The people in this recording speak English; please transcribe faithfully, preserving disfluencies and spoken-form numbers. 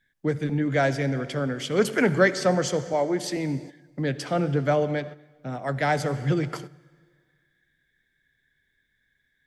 with the new guys and the returners. So it's been a great summer so far. We've seen, I mean, a ton of development. Uh, our guys are really cl-